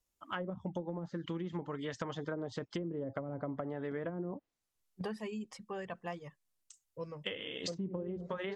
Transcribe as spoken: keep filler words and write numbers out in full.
ahí baja un poco más el turismo porque ya estamos entrando en septiembre y acaba la campaña de verano. Entonces ahí sí puedo ir a playa, ¿o no? Eh, sí, podéis, podéis,